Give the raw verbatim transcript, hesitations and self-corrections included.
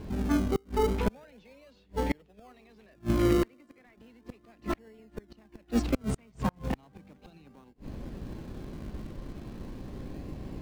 Good morning, genius. Beautiful morning, isn't it? I think it's a good idea to take Doctor Curry in for a checkup, just to be on the safe side. And I'll pick up plenty of bottles.